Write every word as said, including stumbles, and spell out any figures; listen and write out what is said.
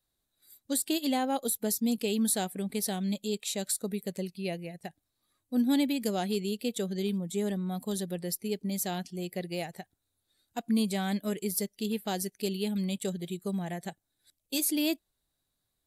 उसके अलावा उस बस में कई मुसाफिरों के सामने एक शख्स को भी कत्ल किया गया था। उन्होंने भी गवाही दी कि चौधरी मुझे और अम्मा को ज़बरदस्ती अपने साथ लेकर गया था। अपनी जान और इज्जत की हिफाजत के लिए हमने चौधरी को मारा था, इसलिए